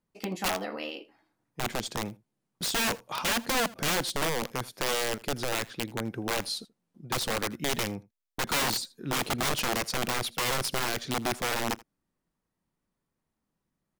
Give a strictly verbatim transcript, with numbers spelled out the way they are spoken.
control their weight. Interesting. So how can parents know if their kids are actually going towards disordered eating? Because like you mentioned, that sometimes parents may actually be following